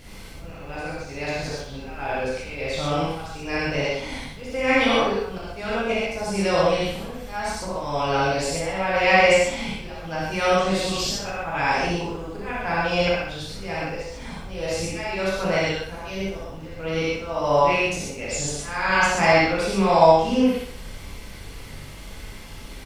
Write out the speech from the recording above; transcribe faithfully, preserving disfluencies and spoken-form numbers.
Bueno, las ideas que se presentan la verdad es que son fascinantes. Este año la Fundación lo que ha hecho ha sido unir fuerzas con la Universidad de Baleares y la Fundación Jesús Serra para involucrar también a los estudiantes universitarios con el lanzamiento del proyecto Gates, que está hasta el próximo quince